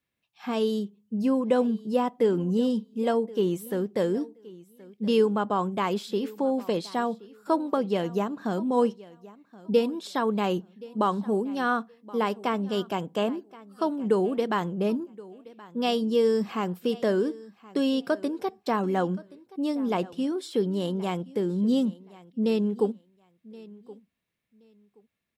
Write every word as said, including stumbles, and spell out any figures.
Hay Du Đông Gia Tường Nhi Lâu Kỳ Xử Tử. Điều mà bọn đại sĩ phu về sau không bao giờ dám hở môi. Đến sau này, bọn hủ nho lại càng ngày càng kém, không đủ để bàn đến. Ngay như Hàng Phi Tử, tuy có tính cách trào lộng, nhưng lại thiếu sự nhẹ nhàng tự nhiên, nên cũng